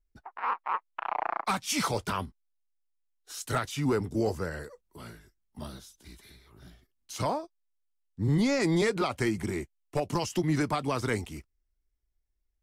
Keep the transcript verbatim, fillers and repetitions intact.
A cicho tam! Straciłem głowę. Co? Nie, nie dla tej gry. Po prostu mi wypadła z ręki.